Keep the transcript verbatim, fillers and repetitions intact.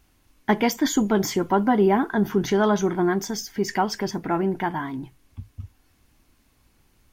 Aquesta subvenció pot variar en funció de les ordenances fiscals que s'aprovin cada any.